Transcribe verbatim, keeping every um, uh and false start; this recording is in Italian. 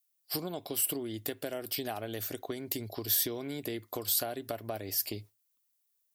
Furono costruite per arginare le frequenti incursioni dei corsari barbareschi.